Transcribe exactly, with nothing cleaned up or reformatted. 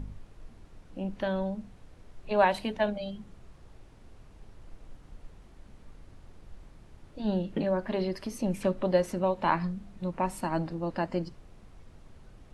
Então, eu acho que também, sim, eu acredito que sim. Se eu pudesse voltar no passado, voltar a ter